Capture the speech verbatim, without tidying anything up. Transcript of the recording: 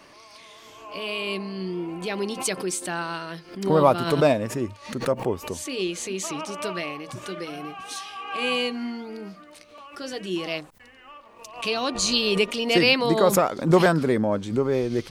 E diamo inizio a questa nuova... Come va? Tutto bene? Sì, tutto a posto? Sì, sì, sì, tutto bene, tutto bene. E, cosa dire? Che oggi declineremo... Sì, di cosa, dove andremo oggi? Dove